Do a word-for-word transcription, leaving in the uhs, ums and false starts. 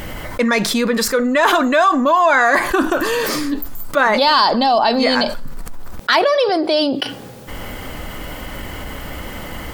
in my cube and just go, no, no more. But yeah, no, I mean, yeah. I don't even think